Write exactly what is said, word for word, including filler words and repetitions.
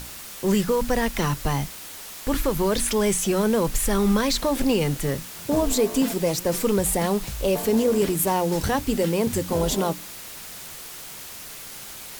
Ligou para a capa. Por favor, selecione a opção mais conveniente. O objetivo desta formação é familiarizá-lo rapidamente com as novas